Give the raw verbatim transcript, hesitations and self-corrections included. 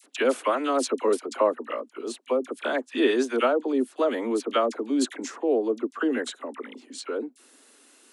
Jeff, I'm not supposed to talk about this, but the fact is that I believe Fleming was about to lose control of the premix company, he said.